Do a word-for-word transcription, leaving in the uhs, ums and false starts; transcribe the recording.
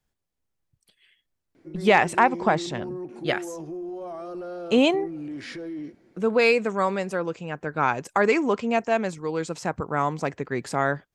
Yes, I have a question. Yes. In the way the Romans are looking at their gods, are they looking at them as rulers of separate realms like the Greeks are?